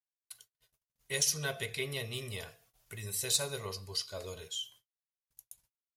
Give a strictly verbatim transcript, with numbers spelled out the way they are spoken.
Es una pequeña niña, princesa de los buscadores.